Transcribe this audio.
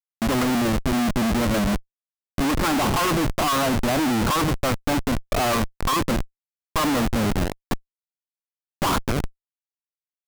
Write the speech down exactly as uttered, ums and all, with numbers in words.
the labels that we've been given. And we're trying to harvest our identity, harvest our sense of purpose from those labels. Doctor,